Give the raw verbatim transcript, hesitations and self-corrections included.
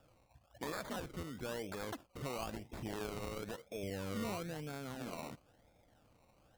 Unless I can go with Karate Kid or... No, no, no, no, no.